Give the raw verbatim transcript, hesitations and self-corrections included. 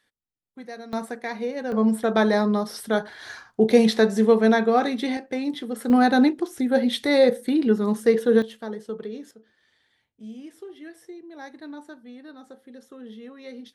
Cuidar da nossa carreira, vamos trabalhar o nosso tra o que a gente tá desenvolvendo agora e de repente você não era nem possível a gente ter filhos, eu não sei se eu já te falei sobre isso, e surgiu esse milagre na nossa vida, nossa filha surgiu e a gente